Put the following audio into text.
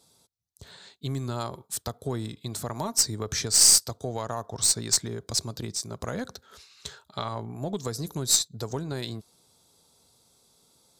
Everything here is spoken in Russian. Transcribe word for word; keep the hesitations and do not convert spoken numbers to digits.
Именно в такой информации, вообще с такого ракурса, если посмотреть на проект, могут возникнуть довольно интересные